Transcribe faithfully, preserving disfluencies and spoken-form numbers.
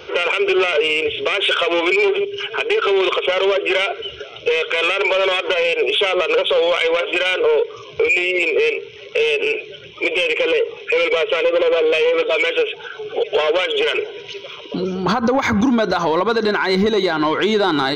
alxamdulilah isbaasha qaboobin haddii qabowda khasaaro waa jira qeelaan badan oo hadda insha allah naga soo wacay waa jiraan oo leeyihiin mideeda kale hebel baasaan hebel baa hebel baa meeshaas waa waa jiraan hadda wax gurmad ah oo labada dhinac ay helayaan oo ciidan